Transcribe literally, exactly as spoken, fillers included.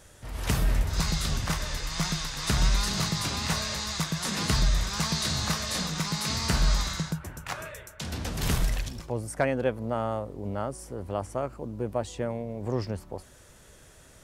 Pozyskanie drewna u nas w lasach odbywa się w różny sposób.